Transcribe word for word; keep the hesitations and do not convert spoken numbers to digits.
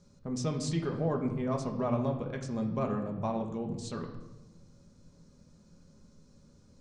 From some secret hoarding, he also brought a lump of excellent butter and a bottle of golden syrup.